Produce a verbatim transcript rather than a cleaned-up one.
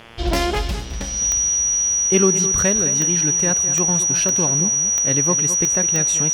Élodie Prel dirige le théâtre Durance de Château-Arnoux. Elle évoque les spectacles et actions